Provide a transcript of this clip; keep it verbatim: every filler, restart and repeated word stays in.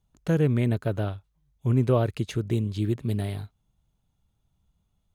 ᱰᱟᱠᱛᱚᱨᱼᱮ ᱢᱮᱱ ᱟᱠᱟᱫᱟ ᱩᱱᱤ ᱫᱚ ᱟᱨ ᱠᱤᱪᱷᱩ ᱫᱤᱱ ᱡᱤᱣᱮᱫ ᱢᱮᱱᱟᱭᱟ ᱾